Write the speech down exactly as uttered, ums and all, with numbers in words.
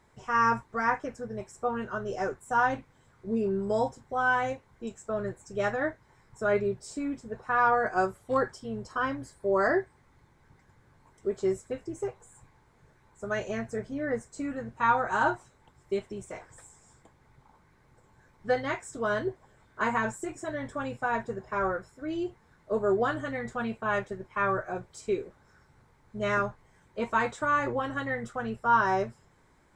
have brackets with an exponent on the outside, we multiply the exponents together. So I do two to the power of fourteen times four, which is fifty-six. So my answer here is two to the power of fifty-six. The next one, I have six hundred twenty-five to the power of three over one hundred twenty-five to the power of two. Now, if I try one hundred twenty-five